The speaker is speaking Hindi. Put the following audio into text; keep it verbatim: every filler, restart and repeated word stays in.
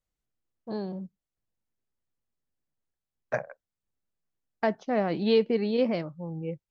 हम्म। अच्छा, ये फिर ये है होंगे।